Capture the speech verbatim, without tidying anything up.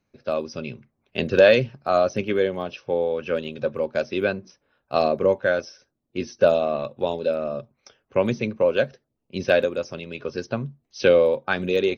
with Onim. And today, uh, thank you very much for joining the Brokers event. Uh, Brokers is the one of the promising project inside of the Sonim ecosystem. So I'm really